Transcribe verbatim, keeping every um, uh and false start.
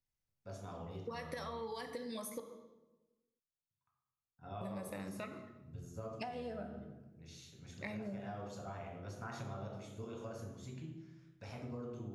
بسمع اغنيه وقت اه مهرجانات. وقت المواصلات اه مثلا، صح؟ بز- بالظبط ايوه، يعني، مش مش متابع ايوه. قوي بصراحه، يعني ما بسمعش مهرجانات، مش ذوقي خالص الموسيقي. بحب برضو